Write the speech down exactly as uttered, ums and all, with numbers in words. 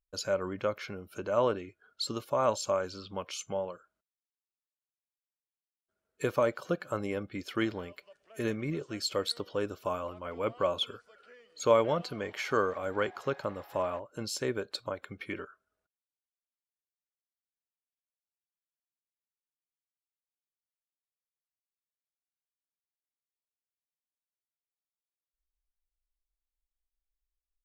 has had a reduction in fidelity, so the file size is much smaller. If I click on the M P three link, it immediately starts to play the file in my web browser, so I want to make sure I right-click on the file and save it to my computer.